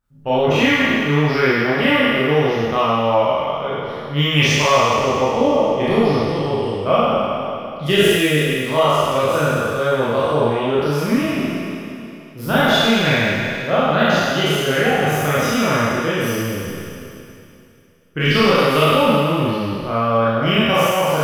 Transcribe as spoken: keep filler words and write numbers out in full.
получил, ты уже на ней, ты должен, а, не имеешь права то-то-то, и должен то-то-то, да? Если двадцать процентов твоего дохода идет из изменений, значит ты имеешь, да? Значит есть вероятность спонсирования тебя изменений. Причем этот закон нужен а, не касался